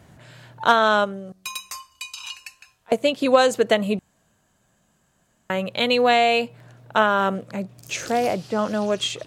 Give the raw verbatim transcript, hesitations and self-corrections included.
Um, I think he was, but then he dying anyway. Um, I Trey, I don't know which